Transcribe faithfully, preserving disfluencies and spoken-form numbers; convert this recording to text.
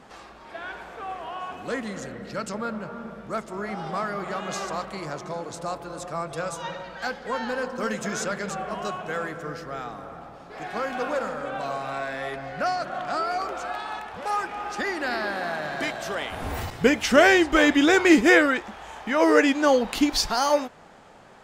Ladies and gentlemen, referee Mario Yamasaki has called a stop to this contest at one minute thirty-two seconds of the very first round, declaring the winner by knockout, Martinez. Big Train. Big Train, baby. Let me hear it. You already know. Keep sound.